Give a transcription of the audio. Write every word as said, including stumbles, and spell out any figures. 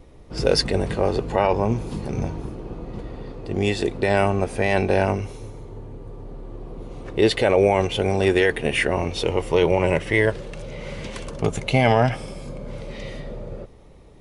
So that's going to cause a problem. And the, the music down, the fan down. It is kind of warm, so I'm going to leave the air conditioner on, so hopefully it won't interfere with the camera.